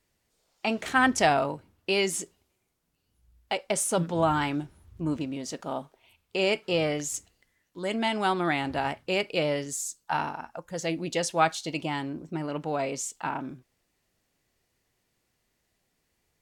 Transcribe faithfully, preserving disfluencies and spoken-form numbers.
Encanto is a, a sublime movie musical. It is Lin-Manuel Miranda. It is, uh, because I, we just watched it again with my little boys. Um,